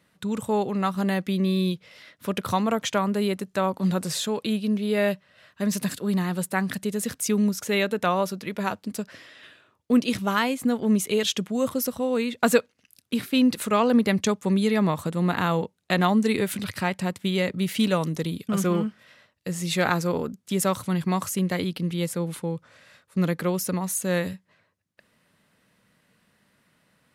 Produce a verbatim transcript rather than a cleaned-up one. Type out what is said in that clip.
durchgekommen und nachher bin ich vor der Kamera gestanden jeden Tag und habe das schon irgendwie, habe mir so gedacht, oh nein, was denken die, dass ich zu jung aussehe oder das oder überhaupt und so. Und ich weiss noch, wo mein erstes Buch rausgekommen ist, also ich finde, vor allem mit dem Job, den wir ja machen, wo man auch eine andere Öffentlichkeit hat wie, wie viele andere. Also mhm. es ist ja auch so, die Sachen, die ich mache, sind auch irgendwie so von, von einer grossen Masse